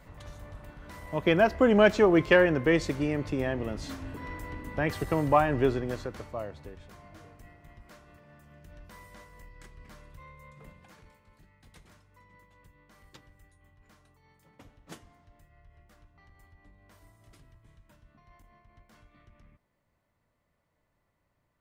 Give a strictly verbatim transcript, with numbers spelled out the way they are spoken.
Okay, and that's pretty much what we carry in the basic E M T ambulance. Thanks for coming by and visiting us at the fire station.